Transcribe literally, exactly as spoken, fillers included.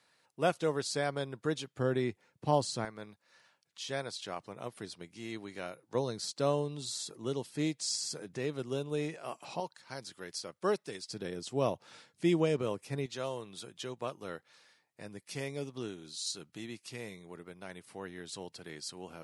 Leftover Salmon, Bridget Purdy, Paul Simon, Janis Joplin, Humphreys McGee. We got Rolling Stones, Little Feats, David Lindley, uh, all kinds of great stuff. Birthdays today as well. Fee Waybill, Kenny Jones, Joe Butler, and the King of the Blues, B B King, would have been ninety-four years old today. So we'll have